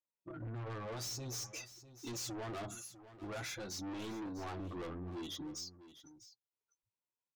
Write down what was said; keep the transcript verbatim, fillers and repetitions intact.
Novorossiysk is one of Russia's main wine-growing regions.